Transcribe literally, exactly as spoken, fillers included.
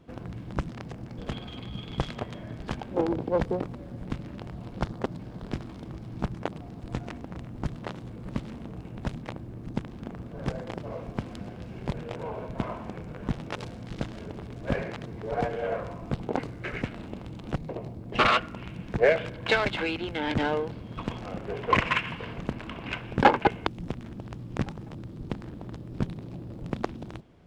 Okay. Yes? George Reedy, nine oh.